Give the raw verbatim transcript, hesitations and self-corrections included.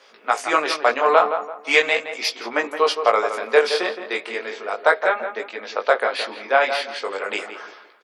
nación española tiene instrumentos para defenderse de quienes la atacan, de quienes atacan su unidad y su soberanía.